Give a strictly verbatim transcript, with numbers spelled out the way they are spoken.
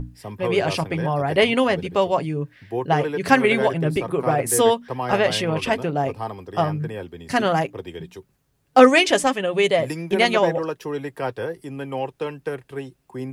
maybe a shopping mall, right? Then you know when people walk, you like you can't really walk in a big group, right? So after that, she will try to like um, kind of like arrange herself in a way that in the end, you're